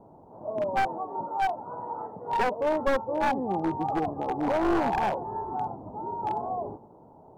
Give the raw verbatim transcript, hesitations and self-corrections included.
Go through, go through.